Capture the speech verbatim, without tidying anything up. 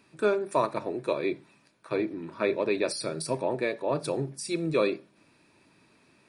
僵化嘅恐懼，佢唔係我哋日常所講嘅嗰一種尖銳。